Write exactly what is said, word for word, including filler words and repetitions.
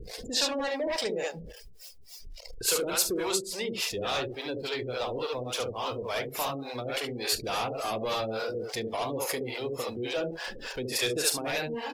Das ist schon mal in Mechlingen. So ganz bewusst nicht. Ja, ich bin natürlich bei der Autobahn schon mal vorbeigefahren, in Mechlingen ist klar, aber den Bahnhof kenne ich nur von Bildern. Wenn Sie das jetzt meinen,